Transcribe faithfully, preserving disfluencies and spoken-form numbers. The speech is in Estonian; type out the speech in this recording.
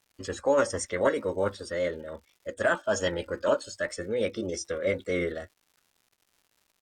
Valitsus koostaski volikogu otsuse eelnõu, et rahvaslemmikute otsustaksid müüa kinnistu M T Üle.